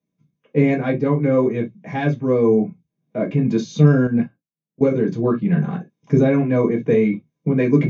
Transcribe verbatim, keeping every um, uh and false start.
And I don't know if Hasbro uh, can discern whether it's working or not, because I don't know if they, when they look at